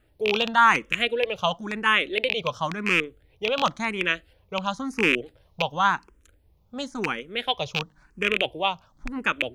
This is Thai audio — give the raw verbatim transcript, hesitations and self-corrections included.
กูเล่นได้แต่ให้กูเล่นเป็นเขากูเล่นได้เล่นได้ดีกว่าเขาด้วยมึงยังไม่หมดแค่นี้นะรองเท้าส้นสูงบอกว่าไม่สวยไม่เข้ากับชุดเดินมาบอกกูว่าผู้กำกับบอก